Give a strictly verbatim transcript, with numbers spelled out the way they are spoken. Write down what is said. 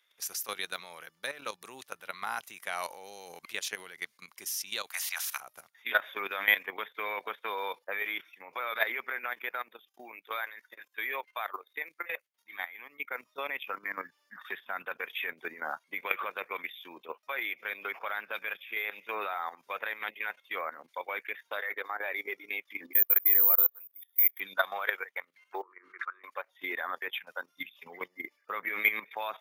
questa storia d'amore, bella o brutta, drammatica o piacevole che, che sia o che sia stata. Sì, assolutamente, questo, questo è verissimo. Poi vabbè, io prendo anche tanto spunto, eh, nel senso, io parlo sempre di me, in ogni canzone c'è almeno il sessanta per cento di me, di qualcosa che ho vissuto. Poi prendo il quaranta per cento da un po' tra immaginazione, un po' qualche storia che magari vedi nei film, per dire guarda tantissimi film d'amore perché boh, mi, mi fanno impazzire, a me piacciono tantissimo, quindi proprio mi infosto